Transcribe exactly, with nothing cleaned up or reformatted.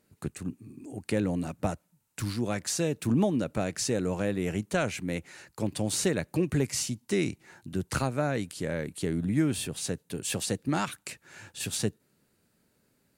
que tout, auquel on n'a pas toujours accès. Tout le monde n'a pas accès à l'oral héritage, mais quand on sait la complexité de travail qui a, qui a eu lieu sur cette, sur cette marque, sur cette